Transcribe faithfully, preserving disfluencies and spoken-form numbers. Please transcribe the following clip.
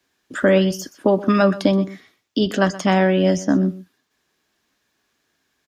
praised for promoting egalitarianism.